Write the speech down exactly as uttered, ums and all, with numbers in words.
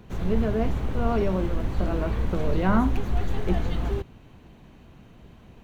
Invece adesso io voglio passare alla storia e